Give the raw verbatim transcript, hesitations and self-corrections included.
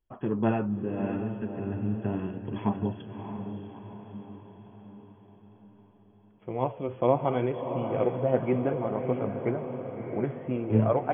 أكتر بلد آه، نفسك إنك أنت تروحها في مصر؟ في مصر الصراحة أنا نفسي أروح دهب جدا، ما رحتش قبل كده، ونفسي مم. أروح